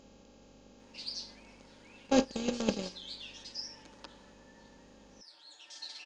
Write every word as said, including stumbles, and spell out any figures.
покинули